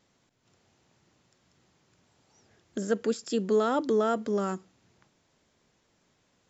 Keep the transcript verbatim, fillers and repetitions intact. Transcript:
запусти бла бла бла